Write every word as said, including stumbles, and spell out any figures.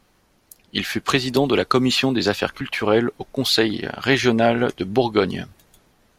Il fut président de la commission des affaires culturelles au conseil régional de Bourgogne.